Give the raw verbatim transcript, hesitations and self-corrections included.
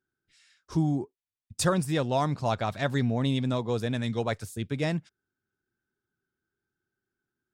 who turns the alarm clock off every morning, even though it goes in, and then go back to sleep again.